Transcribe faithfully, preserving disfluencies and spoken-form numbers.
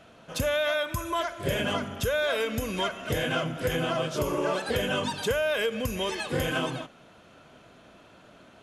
Cemunmot kenam, cemunmot kenam, kenam choro kenam, cemunmot kenam.